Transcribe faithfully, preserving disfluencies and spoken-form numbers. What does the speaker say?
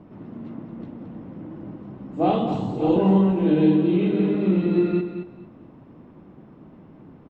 فاخرج